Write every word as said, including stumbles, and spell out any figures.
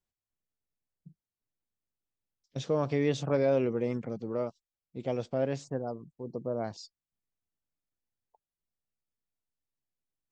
Es como que vives rodeado del brain rot, bro. Y que a los padres se la puto pelas.